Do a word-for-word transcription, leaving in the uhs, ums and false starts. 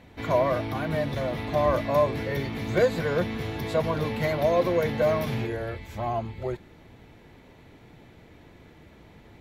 car. I'm in the car of a visitor, someone who came all the way down here from with